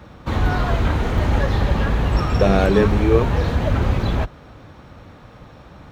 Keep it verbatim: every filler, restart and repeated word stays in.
Dale, amigo.